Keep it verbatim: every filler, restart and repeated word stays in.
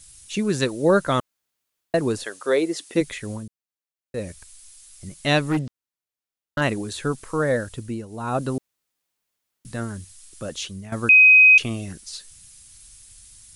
She was at work on bed was her greatest picture when she was sick, and every night it was her prayer to be allowed to live done, but she never got a chance.